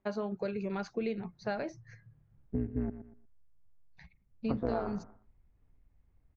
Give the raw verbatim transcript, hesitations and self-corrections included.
pasó a un colegio masculino, ¿sabes? Ujú. O Entonces, sea,